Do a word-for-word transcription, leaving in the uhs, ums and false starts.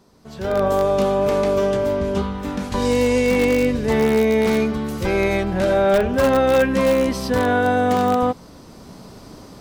Healing in her lowly self.